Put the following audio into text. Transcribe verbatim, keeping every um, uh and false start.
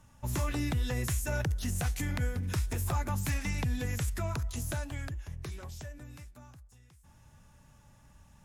En folie, les seuls qui s'accumulent, des frags en série, les scores qui s'annulent. Il enchaîne les parties.